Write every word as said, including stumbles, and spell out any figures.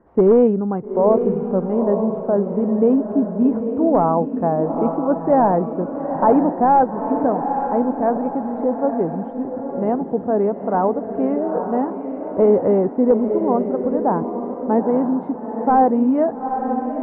ser, e numa hipótese também, da gente fazer meio que virtual, cara. O que, que você acha? Aí no caso, então, aí no caso o que, que a gente ia fazer? A gente, né, não compraria fralda porque, né, é, é, seria muito longe para poder dar. Mas aí a gente faria